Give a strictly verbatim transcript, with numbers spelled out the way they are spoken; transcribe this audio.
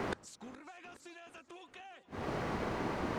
Skurwego syna zatłukę!